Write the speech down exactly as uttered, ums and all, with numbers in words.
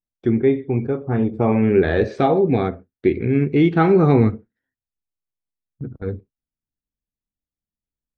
Chung kết World Cup hai không không sáu mà tuyển Ý thắng phải không ạ? Ừ.